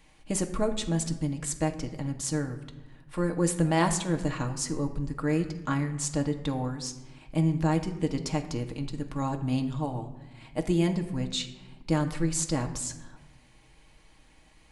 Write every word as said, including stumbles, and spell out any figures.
His approach must have been expected and observed, for it was the master of the house who opened the great iron-studded doors and invited the detective into the broad main hall, at the end of which, down three steps,